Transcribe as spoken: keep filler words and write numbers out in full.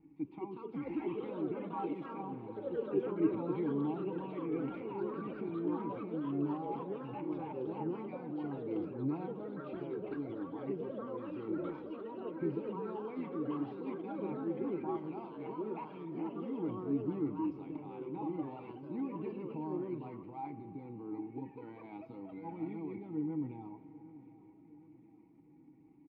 To toast, to toast, feeling good about yourself. If somebody calls you a mongoloid, you don't never check Twitter right before you go to bed. Because there's no way you can go to sleep. That's after you get fired up. You would, you would be psychotic. No, you would get in the car and like drive to Denver to whoop their ass over there. Oh, well, you, you gotta remember now.